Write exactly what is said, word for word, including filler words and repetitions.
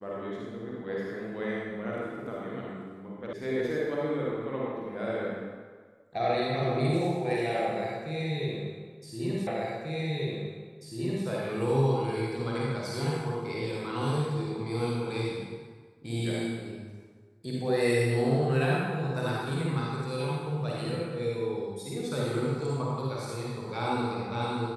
Claro, yo siento que puede ser un buen, buen artista también, man, un buen per- ese, ese espacio le da la oportunidad de ver. Ahora, en lo mismo, pues la verdad es que sí, la verdad es que sí, o sea, yo lo, lo he visto en varias ocasiones porque el hermano de él estudió conmigo en el colegio Ya, y, y pues no, no éramos como tan afines, más que todo éramos compañeros, pero sí, o sea, yo lo he visto en un par de ocasiones tocando, cantando.